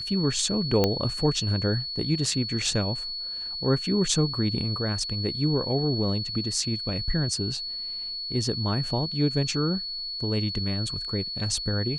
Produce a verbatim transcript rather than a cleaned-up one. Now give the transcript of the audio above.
if you were so dull a fortune hunter that you deceived yourself, or if you were so greedy and grasping that you were overwilling to be deceived by appearances, is it my fault, you adventurer? The lady demands with great asperity.